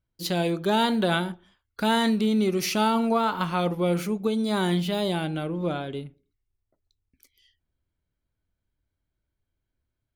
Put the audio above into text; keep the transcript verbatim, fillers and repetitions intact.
kya Uganda kandi nirushangwa aha rubaju rw'enyanja ya Narubaare.